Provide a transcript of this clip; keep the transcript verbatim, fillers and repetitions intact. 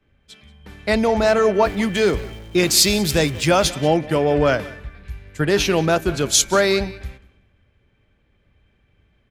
And no matter what you do, it seems they just won't go away. Traditional methods of spraying,